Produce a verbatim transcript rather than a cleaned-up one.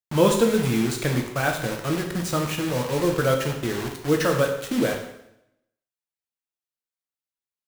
Most of the views can be classed as underconsumption or overproduction theories, which are but too accurate.